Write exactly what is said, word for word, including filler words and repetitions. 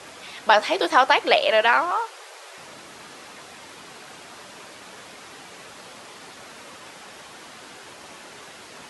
Bạn thấy tôi thao tác lẹ rồi đó.